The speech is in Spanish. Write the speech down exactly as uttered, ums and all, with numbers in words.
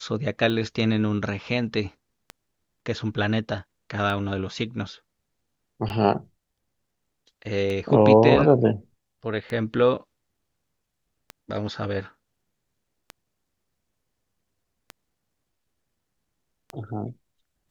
zodiacales tienen un regente, que es un planeta, cada uno de los signos. Ajá. Eh, Júpiter, Órale. por ejemplo, vamos a ver. Ajá.